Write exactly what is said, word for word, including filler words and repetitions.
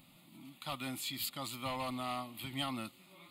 kadencji wskazywała na wymianę